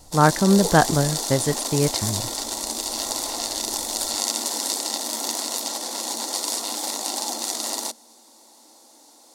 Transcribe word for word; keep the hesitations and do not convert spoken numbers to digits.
Larcom the butler visits the attorney.